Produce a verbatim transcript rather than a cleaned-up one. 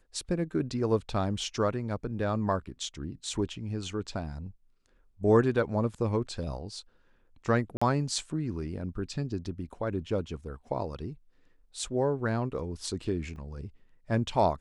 spent a good deal of time strutting up and down Market Street, switching his rattan, boarded at one of the hotels, drank wines freely and pretended to be quite a judge of their quality, swore round oaths occasionally, and talked